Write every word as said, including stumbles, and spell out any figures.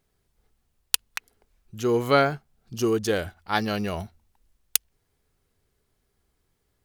Dzo ve, dzo dze, anyɔnyɔ.